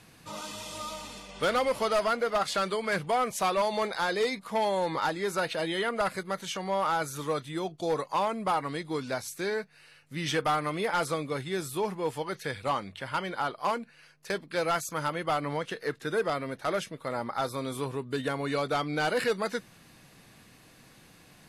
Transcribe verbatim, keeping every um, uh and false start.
به نام خداوند بخشنده و مهربان. سلام علیکم. علی زکریایی هم در خدمت شما از رادیو قرآن، برنامه گلدسته، ویژه برنامه اذانگاهی ظهر به افق تهران که همین الان طبق رسم همه برنامه‌ها که ابتدای برنامه تلاش میکنم اذان ظهر رو بگم و یادم نره خدمت